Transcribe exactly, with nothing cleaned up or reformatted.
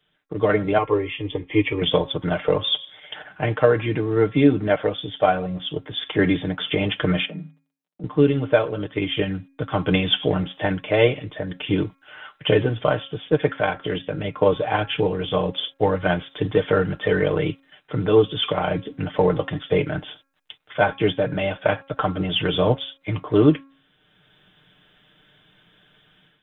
regarding the operations and future results of Nephros. I encourage you to review Nephros's filings with the Securities and Exchange Commission, including without limitation the company's Forms ten K and ten Q, which identify specific factors that may cause actual results or events to differ materially from those described in the forward-looking statements. Factors that may affect the company's results include